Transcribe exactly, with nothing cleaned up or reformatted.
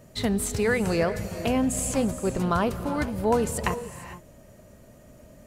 steering wheel and sync with my Ford voice app.